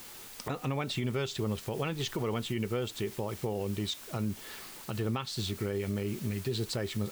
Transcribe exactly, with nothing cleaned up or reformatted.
And I went to university when I was four. When I discovered I went to university at forty-four and, dis- and I did a master's degree, and my, my dissertation was